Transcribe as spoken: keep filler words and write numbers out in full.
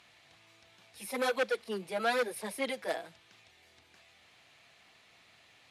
貴様ごときに邪魔などさせるか。